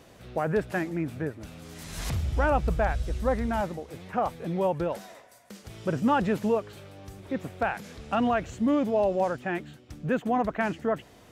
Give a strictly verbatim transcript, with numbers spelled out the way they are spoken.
why this tank means business. Right off the bat, it's recognizable, it's tough and well built. But it's not just looks, it's a fact. Unlike smooth wall water tanks, this one-of-a-kind structure